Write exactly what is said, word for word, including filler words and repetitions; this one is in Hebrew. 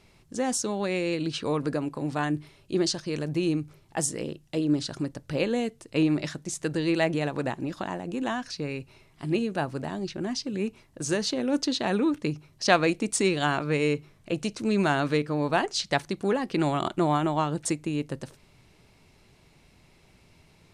זה אסור אה, לשאול, וגם כמובן, אם יש לך ילדים, אז אה, האם יש לך מטפלת? האם, איך את תסתדרי להגיע לעבודה? אני יכולה להגיד לך שאני, בעבודה הראשונה שלי, זה שאלות ששאלו אותי. עכשיו, הייתי צעירה, והייתי תמימה, וכמובן, שיתפתי פעולה, כי נורא נורא, נורא רציתי את התפקיד.